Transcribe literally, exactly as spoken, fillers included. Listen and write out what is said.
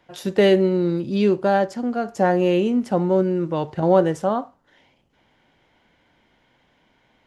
주된 이유가 청각장애인 전문 뭐 병원에서